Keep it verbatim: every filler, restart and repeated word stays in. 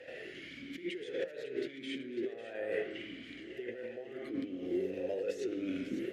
features a presentation by the remarkable Melissa